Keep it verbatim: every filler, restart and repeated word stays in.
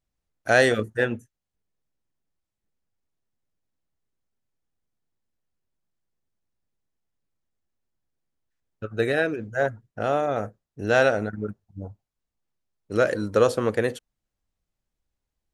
ايوه فهمت. طب ده جامد ده. اه لا لا انا، لا الدراسه ما كانتش.